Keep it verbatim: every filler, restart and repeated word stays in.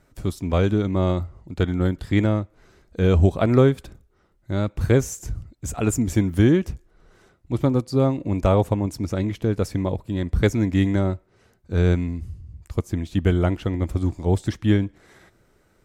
Fürstenwalde immer unter den neuen Trainer äh, hoch anläuft. Ja, presst, ist alles ein bisschen wild, muss man dazu sagen. Und darauf haben wir uns ein bisschen eingestellt, dass wir mal auch gegen einen pressenden Gegner ähm, trotzdem nicht die Bälle langschlagen und dann versuchen rauszuspielen.